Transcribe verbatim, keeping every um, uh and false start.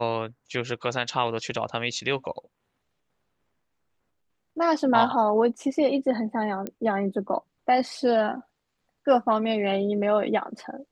后就是隔三差五的去找他们一起遛狗那是蛮啊。好的。我其实也一直很想养养一只狗，但是各方面原因没有养成。